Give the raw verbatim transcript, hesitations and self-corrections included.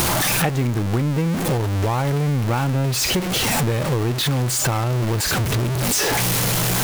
Adding the winding or whirling roundhouse kick, the original style was complete.